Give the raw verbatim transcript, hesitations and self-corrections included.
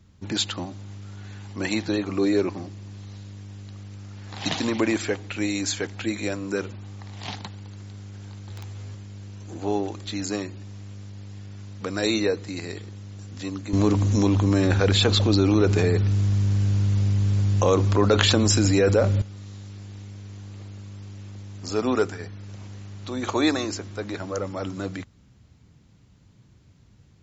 Scientist हूं, मैं ही तो एक लॉयर हूं। इतनी बड़ी फैक्ट्री, इस फैक्ट्री के अंदर वो चीजें बनाई जाती है जिनकी मुल्क में हर शख्स को जरूरत है और प्रोडक्शन से ज्यादा जरूरत है, तो ये हो ही नहीं सकता कि हमारा माल न बिके।